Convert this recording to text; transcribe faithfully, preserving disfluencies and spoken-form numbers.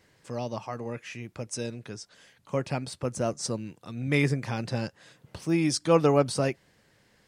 for all the hard work she puts in, because Core Temps puts out some amazing content. Please go to their website,